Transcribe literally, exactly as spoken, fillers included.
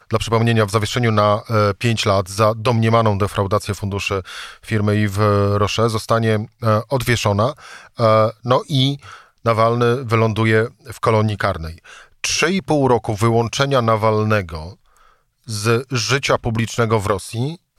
Dla przypomnienia, w zawieszeniu na pięć lat za domniemaną defraudację funduszy firmy Yves Rocher zostanie odwieszona, no i Nawalny wyląduje w kolonii karnej. Trzy i pół roku wyłączenia Nawalnego z życia publicznego w Rosji